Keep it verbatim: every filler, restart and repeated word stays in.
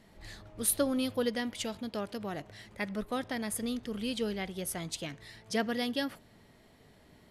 Usta uning qo'lidan pichoqni tortib olib, tadbirkor tanasining turli joylariga sanchgan. Jabrlangan